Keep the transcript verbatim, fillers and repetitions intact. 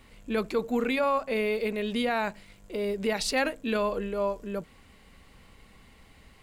Lo que ocurrió eh, en el día eh, de ayer lo... lo, lo